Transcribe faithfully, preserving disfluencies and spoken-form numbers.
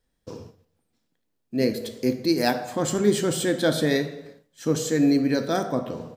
Next, একটি এক ফসলি শস্যের চাষে শস্যের নিবিড়তা কত?